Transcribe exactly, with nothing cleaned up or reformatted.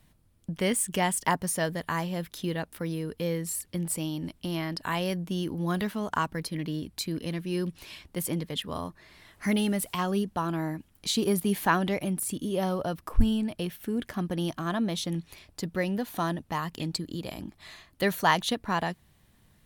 This guest episode that I have queued up for you is insane, and I had the wonderful opportunity to interview this individual. Her name is Ali Bonar. She is the founder and C E O of Queen, a food company on a mission to bring the fun back into eating. Their flagship product